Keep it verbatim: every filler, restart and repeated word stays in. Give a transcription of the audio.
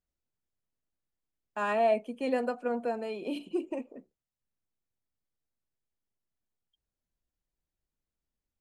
Ah, é? O que que ele anda aprontando aí?